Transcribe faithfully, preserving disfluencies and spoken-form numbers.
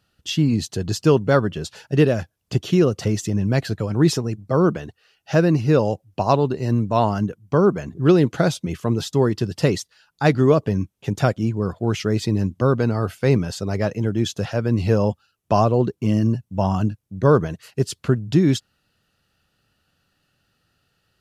cheese to distilled beverages. I did a tequila tasting in Mexico, and recently bourbon, Heaven Hill bottled in bond bourbon really impressed me from the story to the taste. I grew up in Kentucky where horse racing and bourbon are famous, and I got introduced to Heaven Hill bottled in bond bourbon. It's produced